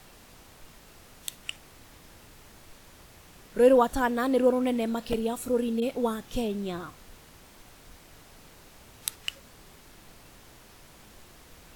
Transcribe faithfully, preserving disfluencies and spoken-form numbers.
Rũĩ rwa Tana nĩ ruo rũnene makĩria bũrũri-inĩ wa Kenya.